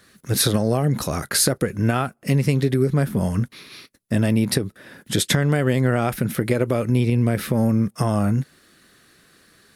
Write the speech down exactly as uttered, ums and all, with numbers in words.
It's an alarm clock, separate, not anything to do with my phone. And I need to just turn my ringer off and forget about needing my phone on.